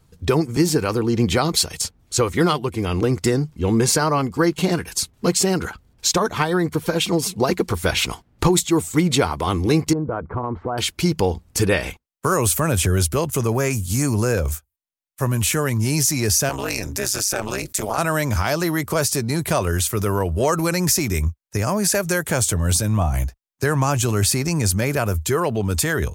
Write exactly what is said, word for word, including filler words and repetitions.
don't visit other leading job sites. So if you're not looking on LinkedIn, you'll miss out on great candidates like Sandra. Start hiring professionals like a professional. Post your free job on linkedin dot com slash people today. Burrow's furniture is built for the way you live. From ensuring easy assembly and disassembly to honoring highly requested new colors for their award-winning seating, they always have their customers in mind. Their modular seating is made out of durable materials